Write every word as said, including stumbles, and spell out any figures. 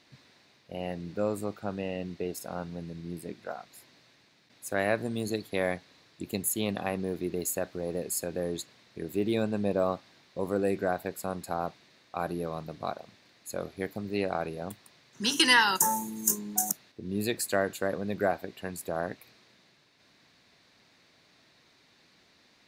and those will come in based on when the music drops. So I have the music here. You can see in iMovie they separate it, so there's your video in the middle, overlay graphics on top, audio on the bottom. So here comes the audio. Mikino. The music starts right when the graphic turns dark.